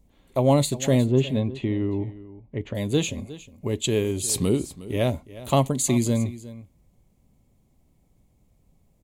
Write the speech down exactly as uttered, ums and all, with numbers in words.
I want us to transition into a transition, which is smooth. Yeah. Conference season.